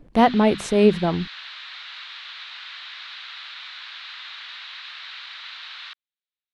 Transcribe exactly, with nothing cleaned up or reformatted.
That might save them.